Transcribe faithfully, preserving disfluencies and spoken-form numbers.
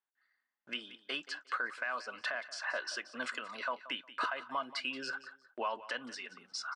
The eight per thousand tax has significantly helped the Piedmontese Waldensians.